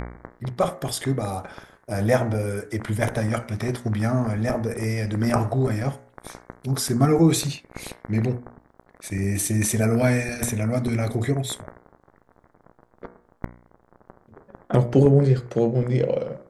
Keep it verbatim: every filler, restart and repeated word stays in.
Ils partent parce que bah, euh, l'herbe euh, est plus verte ailleurs peut-être, ou bien euh, l'herbe est de meilleur goût ailleurs. Donc c'est malheureux aussi. Mais bon, c'est c'est- c'est la loi, c'est la loi de la concurrence. Alors pour rebondir, pour rebondir, euh,